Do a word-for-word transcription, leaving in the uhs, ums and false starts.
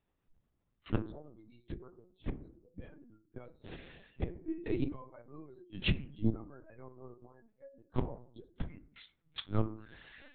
That's all we need to work with changes in the band because, and, you know, if I move a changing number, I don't know when I call just um,